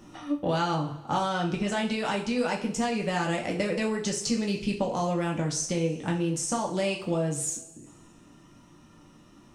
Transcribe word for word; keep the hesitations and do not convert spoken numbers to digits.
Wow, um, because I do, I do, I can tell you that I, I, there, there were just too many people all around our state. I mean, Salt Lake was